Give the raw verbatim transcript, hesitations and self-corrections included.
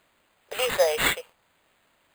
ближайший